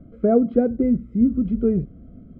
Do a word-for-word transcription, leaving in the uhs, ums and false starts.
Felt adesivo de dois